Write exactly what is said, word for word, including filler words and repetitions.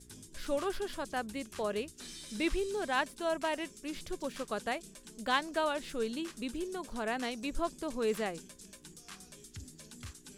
ষোড়শ শতাব্দীর পরে, বিভিন্ন রাজদরবারের পৃষ্ঠপোষকতায় গান গাওয়ার শৈলী বিভিন্ন ঘরানায় বিভক্ত হয়ে যায়।